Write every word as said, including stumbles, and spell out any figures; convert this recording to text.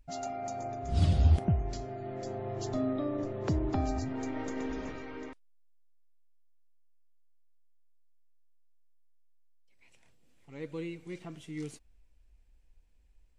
Everybody, we come to use